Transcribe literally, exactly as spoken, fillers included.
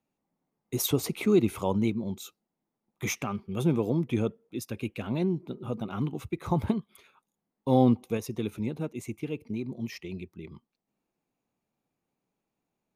ist so 'ne Security-Frau neben uns gestanden. Weiß nicht warum, die hat ist da gegangen, d hat einen Anruf bekommen und weil sie telefoniert hat, ist sie direkt neben uns stehen geblieben.